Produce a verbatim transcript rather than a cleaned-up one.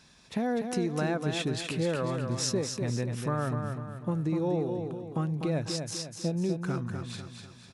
Charity lavishes care on the sick and infirm, on the old, on guests and newcomers.